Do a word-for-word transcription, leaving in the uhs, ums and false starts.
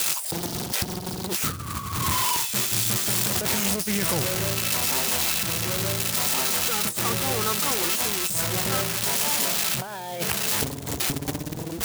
Setting the vehicle. I'm going, I'm going, please. Bye.